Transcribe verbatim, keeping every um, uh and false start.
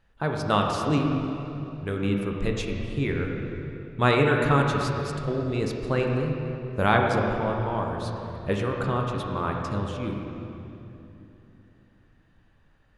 I was not asleep. No need for pitching here. My inner consciousness told me as plainly that I was upon Mars as your conscious mind tells you.